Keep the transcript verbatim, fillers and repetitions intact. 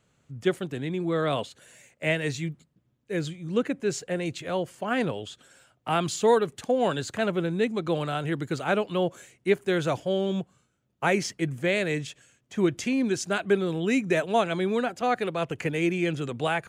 different than anywhere else. And as you as you look at this N H L Finals, I'm sort of torn. It's kind of an enigma going on here because I don't know if there's a home ice advantage to a team that's not been in the league that long. I mean, we're not talking about the Canadians or the Blackhawks